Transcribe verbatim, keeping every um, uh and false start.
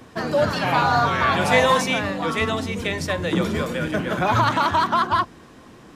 很多地方，有些东西，有些东西天生的有就有，没有就没有。